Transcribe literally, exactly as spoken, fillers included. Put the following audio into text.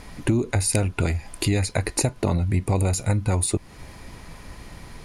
Du asertoj, kies akcepton mi povas antaŭsupozi.